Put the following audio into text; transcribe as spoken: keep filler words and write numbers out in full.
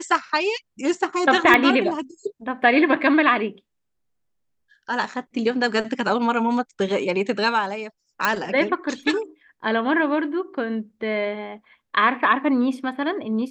لسه حية لسه حية طب تاخدي تعالي لي الضرب بقى، الهدية. طب تعالي لي بكمل عليكي. اه لا، خدت اليوم ده بجد، كانت اول مرة ماما تتغ... يعني تتغاب عليا في علقة ازاي كده. فكرتيني؟ انا مره برضو كنت آه، عارفه عارفه النيش مثلا، النيش